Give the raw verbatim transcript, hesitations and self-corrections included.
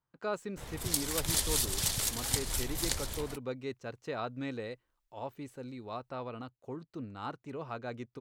ಹಣಕಾಸಿನ್ ಸ್ಥಿತಿ ನಿರ್ವಹಿಸೋದು ಮತ್ತೆ ತೆರಿಗೆ ಕಟ್ಟೋದ್ರ್ ಬಗ್ಗೆ ಚರ್ಚೆ ಆದ್ಮೇಲೆ ಆಫೀಸಲ್ಲಿ ವಾತಾವರಣ ಕೊಳ್ತು ನಾರ್ತಿರೋ ಹಾಗಾಗಿತ್ತು.